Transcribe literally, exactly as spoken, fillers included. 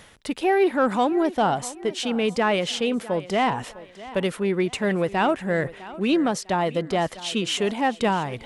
to carry her home with us, that she may die a shameful death. But if we return without her, we must die the death she should have died.